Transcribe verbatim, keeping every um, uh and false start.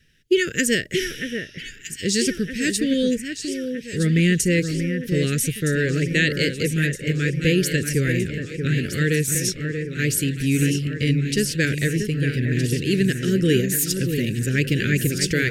You know, as a, you know, as a, as just a perpetual, romantic, philosopher, like that, at, at my, at my base, that's who I am. I'm an artist. I see beauty in just about everything you can imagine, even the ugliest of things. I can, I can extract